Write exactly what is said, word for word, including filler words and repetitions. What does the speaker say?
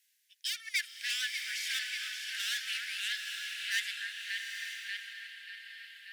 Even if Ron for some godly reason hasn't